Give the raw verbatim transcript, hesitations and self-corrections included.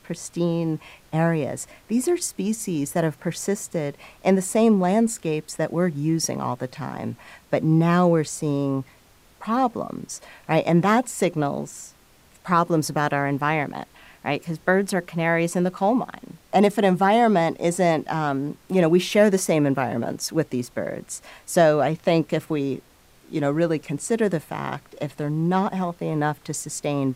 pristine areas. These are species that have persisted in the same landscapes that we're using all the time, but now we're seeing problems, right? And that signals problems about our environment, right? Because birds are canaries in the coal mine. And if an environment isn't, um, you know, we share the same environments with these birds. So I think if we, you know, really consider the fact, if they're not healthy enough to sustain